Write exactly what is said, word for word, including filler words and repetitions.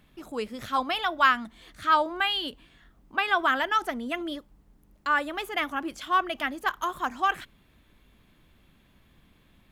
ที่คุยคือเขาไม่ระวังเขาไม่ไม่ระวังและนอกจากนี้ยังมีอ่ายังไม่แสดงความรับผิดชอบในการที่จะอ๋อขอโทษ